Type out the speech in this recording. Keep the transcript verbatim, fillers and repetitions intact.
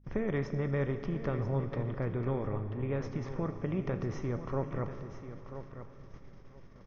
Feris nemerititan honton kaj doloron, li estis forpelita de sia propra